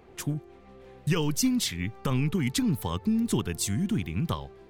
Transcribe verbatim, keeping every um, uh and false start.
初，要坚持党对政法工作的绝对领导，